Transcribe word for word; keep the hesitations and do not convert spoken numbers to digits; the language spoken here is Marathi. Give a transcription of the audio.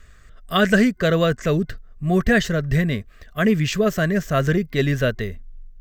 आजही करवा चौथ मोठ्या श्रद्धेने आणि विश्वासाने साजरी केली जाते.